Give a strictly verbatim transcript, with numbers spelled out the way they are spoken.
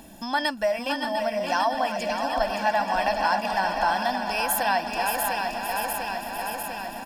ಅಮ್ಮನ ಬೆರಳಿನ ನೋವನ್ನು ಯಾವ ವೈದ್ಯರಿಗೂ ಪರಿಹಾರ ಮಾಡಕ್ಕಾಗಿಲ್ಲ ಅಂತ ನಂಗೆ ಬೇಸರ ಆಯ್ತು.